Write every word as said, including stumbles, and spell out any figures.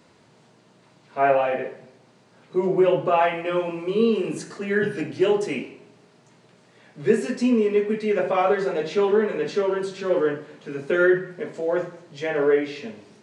Highlight it. Who will by no means clear the guilty, visiting the iniquity of the fathers on the children and the children's children to the third and fourth generation.